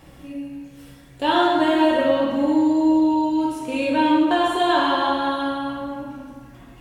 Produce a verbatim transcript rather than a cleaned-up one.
Tam